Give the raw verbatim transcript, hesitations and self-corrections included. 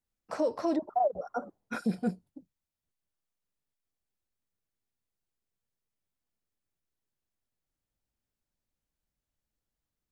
扣扣就扣吧。